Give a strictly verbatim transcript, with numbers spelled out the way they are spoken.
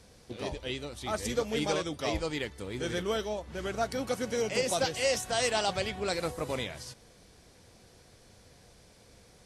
He, he ido, sí, ha sido ido, muy mal educado. He ido directo. He ido Desde directo. luego, de verdad, ¿qué educación tienen tus esta, padres? Esta era la película que nos proponías.